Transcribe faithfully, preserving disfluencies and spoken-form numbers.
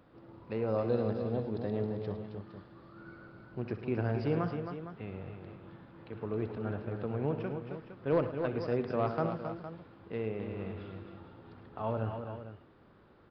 le iba a doler en el final porque tenía mucho, muchos kilos encima, eh, que por lo visto no le afectó muy mucho, pero bueno, hay que seguir trabajando. Eh, ahora